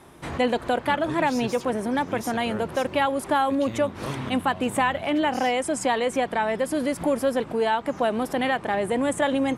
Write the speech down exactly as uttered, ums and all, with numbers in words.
del doctor Carlos Jaramillo, pues es una persona y un doctor que ha buscado mucho enfatizar en las redes sociales y a través de sus discursos el cuidado que podemos tener a través de nuestra alimentación